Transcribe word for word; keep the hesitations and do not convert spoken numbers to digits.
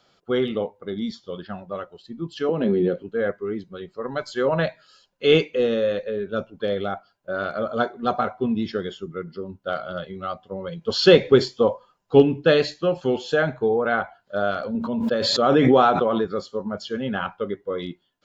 quello previsto, diciamo, dalla Costituzione, quindi la tutela del pluralismo di informazione e eh, la tutela, eh, la, la par condicio che è sopraggiunta eh, in un altro momento. Se questo contesto fosse ancora eh, un contesto adeguato alle trasformazioni in atto che poi